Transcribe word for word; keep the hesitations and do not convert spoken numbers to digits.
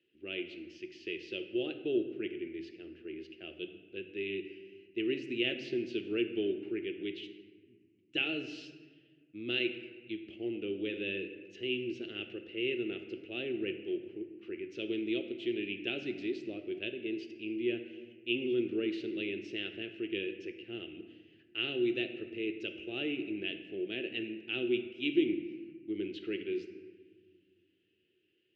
raising success. So white ball cricket in this country is covered, but there, there is the absence of red ball cricket, which does make you ponder whether teams are prepared enough to play red ball cr- cricket. So when the opportunity does exist, like we've had against India, England recently and South Africa to come, are we that prepared to play in that format, and are we giving women's cricketers